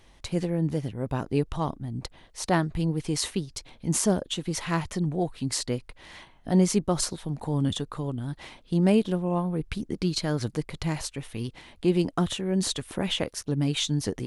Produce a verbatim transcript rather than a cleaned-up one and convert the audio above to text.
hither and thither about the apartment, stamping with his feet in search of his hat and walking-stick, and as he bustled from corner to corner, he made Laurent repeat the details of the catastrophe, giving utterance to fresh exclamations at the